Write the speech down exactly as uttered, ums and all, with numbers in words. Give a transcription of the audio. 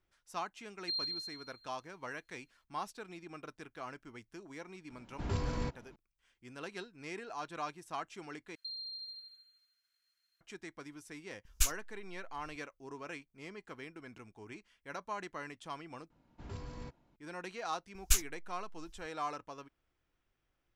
சாட்சியங்களை பதிவு செய்வதற்காக வழக்கை மாஸ்டர் நீதிமன்றத்திற்கு அனுப்பி வைத்து உயர்நீதிமன்றம் உத்தரவிட்டது. இந்நிலையில் நேரில் ஆஜராகி சாட்சியம் அளிக்க சாட்சியத்தை பதிவு செய்ய வழக்கறிஞர் ஆணையர் ஒருவரை நியமிக்க வேண்டும் என்றும் கோரி எடப்பாடி பழனிசாமி மனு. இதனிடையே அதிமுக இடைக்கால பொதுச் செயலாளர் பதவி